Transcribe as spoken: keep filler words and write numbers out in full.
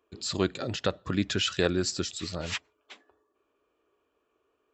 zurück, anstatt politisch realistisch zu sein.